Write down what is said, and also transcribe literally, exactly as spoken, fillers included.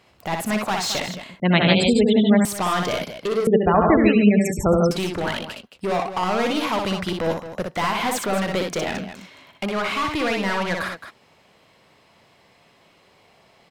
That's my question. And my intuition responded, it is about the reason you're supposed to do blank. You're already helping people, but that has grown a bit dim. And you're happy right now in your